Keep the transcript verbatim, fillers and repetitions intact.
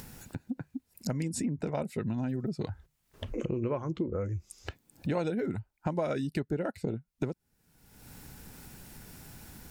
Jag minns inte varför, men han gjorde så. Jag undrar vad han tog vägen. Ja, eller hur? Han bara gick upp i rök för det var